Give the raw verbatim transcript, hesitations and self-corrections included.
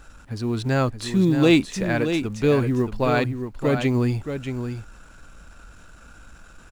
As it was now As too was now late too to add it to the bill, he replied, bill, he replied grudgingly, grudgingly,